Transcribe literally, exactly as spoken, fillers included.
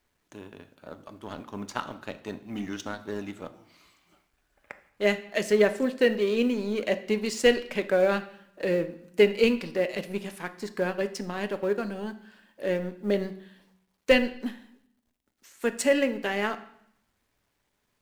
Det, om du har en kommentar omkring den miljøsnak, vi havde lige før? Ja, altså jeg er fuldstændig enig i, at det vi selv kan gøre, øh, den enkelte, at vi kan faktisk gøre rigtig meget, der rykker noget. Øh, men den fortælling, der er